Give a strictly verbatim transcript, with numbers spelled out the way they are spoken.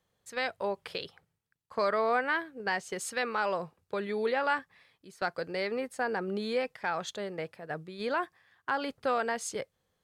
Sve okej. Korona nas je sve malo poljuljala i svakodnevnica nam nije kao što je nekada bila, ali to nas je